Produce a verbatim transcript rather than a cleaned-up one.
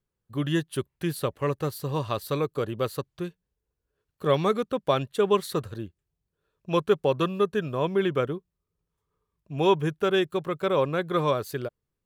ଗୁଡ଼ିଏ ଚୁକ୍ତି ସଫଳତା ସହ ହାସଲ କରିବା ସତ୍ତ୍ୱେ, କ୍ରମାଗତ ପାଞ୍ଚ ବର୍ଷ ଧରି ମୋତେ ପଦୋନ୍ନତି ନ ମିଳିବାରୁ ମୋ ଭିତରେ ଏକ ପ୍ରକାର ଅନାଗ୍ରହ ଆସିଲା।